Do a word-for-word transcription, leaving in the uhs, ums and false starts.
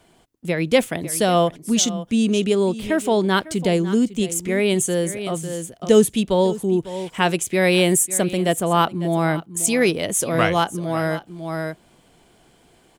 very different. Very so different. we so should be maybe a little careful a little not, careful to not to dilute the experiences, experiences of, of those people those who people have experienced something that's a lot more serious or right. a lot more, more